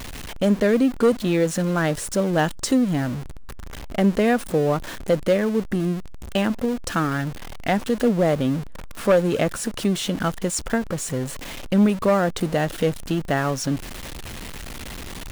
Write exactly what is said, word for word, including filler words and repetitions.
and thirty good years in life still left to him, and therefore that there would be ample time after the wedding for the execution of his purposes in regard to that fifty thousand